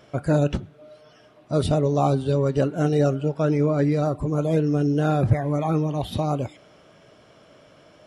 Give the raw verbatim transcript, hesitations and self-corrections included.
وبركاته. أسأل الله عز وجل أن يرزقني وإياكم العلم النافع والعمل الصالح.